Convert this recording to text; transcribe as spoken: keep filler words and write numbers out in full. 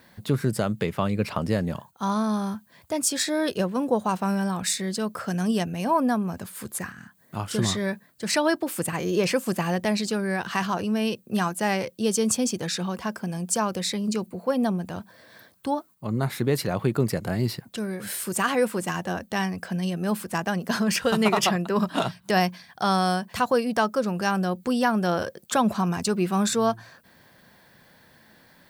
就是咱北方一个常见鸟啊。但其实也问过华方圆老师，就可能也没有那么的复杂啊，是吗？就是就稍微不复杂，也是复杂的，但是就是还好，因为鸟在夜间迁徙的时候，它可能叫的声音就不会那么的多哦，那识别起来会更简单一些。就是复杂还是复杂的，但可能也没有复杂到你刚刚说的那个程度。对，呃，它会遇到各种各样的不一样的状况嘛，就比方说。